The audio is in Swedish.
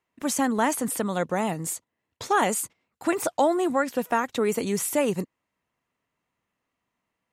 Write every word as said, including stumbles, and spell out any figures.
percent less than similar brands. Plus, Quince only works with factories that use safe and